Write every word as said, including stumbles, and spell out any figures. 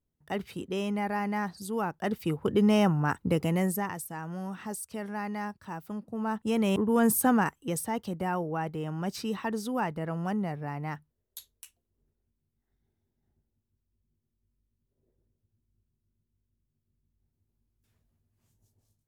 ƙarfe ɗaya na rana zuwa ƙarfe huɗu na yamma. Daga nan za a samu hasken rana kafin kuma yanayin ruwan sama ya sake dawowa da yammaci har zuwa daren wannan rana.